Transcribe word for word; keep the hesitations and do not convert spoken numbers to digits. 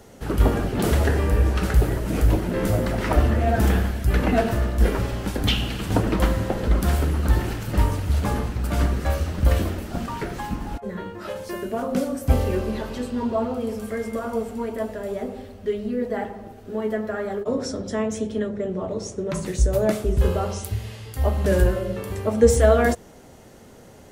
So the bottle will stay here. We have just one bottle. It is the first bottle of Moët Impérial, the year that Moët Impérial. Oh, sometimes he can open bottles. The master seller. He's the boss of the of the cellars.